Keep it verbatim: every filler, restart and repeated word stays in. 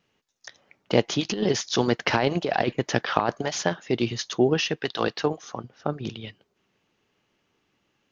Der Titel ist somit kein geeigneter Gradmesser für die historische Bedeutung von Familien.